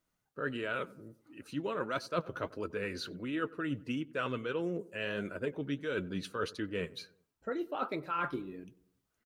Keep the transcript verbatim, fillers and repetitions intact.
Bergie, if you want to rest up a couple of days, we are pretty deep down the middle, and I think we'll be good these first two games. Pretty fucking cocky, dude.